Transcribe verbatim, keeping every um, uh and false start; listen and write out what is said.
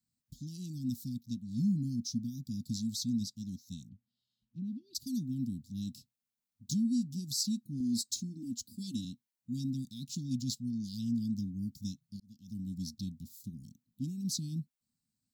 playing on the fact that you know Chewbacca because you've seen this other thing. And I've always kind of wondered, like, do we give sequels too much credit when they're actually just relying on the work that all the other movies did before it? You know what I'm saying?